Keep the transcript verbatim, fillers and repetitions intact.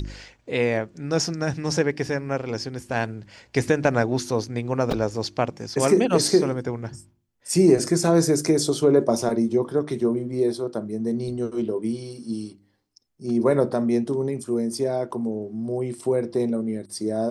eh, no es una, no se ve que sean unas relaciones tan, que estén tan a gustos ninguna de las dos partes, o Es al que, menos es que, solamente una. sí, es que sabes, es que eso suele pasar y yo creo que yo viví eso también de niño y lo vi y, y bueno, también tuve una influencia como muy fuerte en la universidad